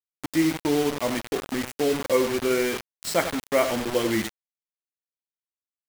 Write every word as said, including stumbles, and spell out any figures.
D chord, and we put the thumb over the second fret on the low E.